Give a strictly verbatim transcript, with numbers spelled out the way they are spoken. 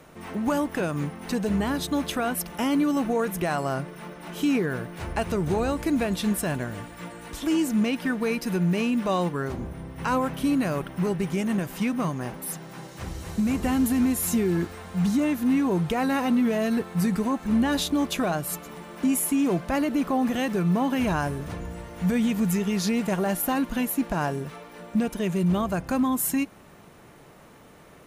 Welcome to the National Trust Annual Awards Gala, here at the Royal Convention Center. Please make your way to the main ballroom. Our keynote will begin in a few moments. Mesdames et messieurs, bienvenue au gala annuel du groupe National Trust, ici au Palais des Congrès de Montréal. Veuillez vous diriger vers la salle principale. Notre événement va commencer